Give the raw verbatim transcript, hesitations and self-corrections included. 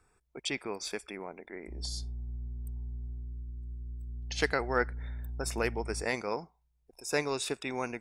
which equals fifty-one degrees. To check out work, let's label this angle. If this angle is fifty-one